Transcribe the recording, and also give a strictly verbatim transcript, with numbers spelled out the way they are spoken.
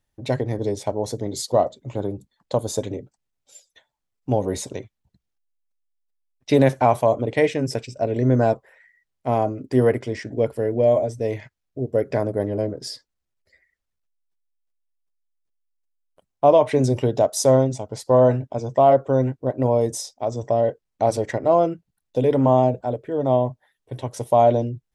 JAK inhibitors have also been described, including tofacitinib more recently. T N F alpha medications such as adalimumab um, theoretically should work very well, as they will break down the granulomas. Other options include dapsone, cyclosporin, azathioprine, retinoids, azotretinoin, thalidomide, allopurinol, pentoxifylline,